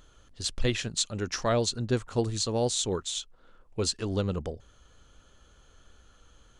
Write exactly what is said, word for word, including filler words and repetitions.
His patience under trials and difficulties of all sorts was illimitable.